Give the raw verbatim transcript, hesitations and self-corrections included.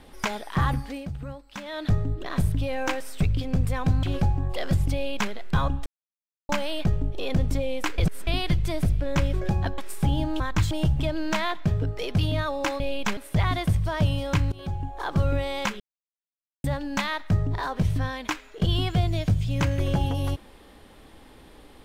Said I'd be broken, mascara streaking down my cheek, devastated out the way. In a daze, it's state of disbelief. I bet see much me get mad, but baby I won't wait and satisfy your need. I've already done that. I'll be fine even if you leave.